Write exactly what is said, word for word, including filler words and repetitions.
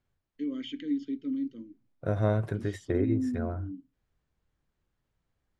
Eu acho que é isso aí também, então. Aham, trinta e Eles são. seis sei lá.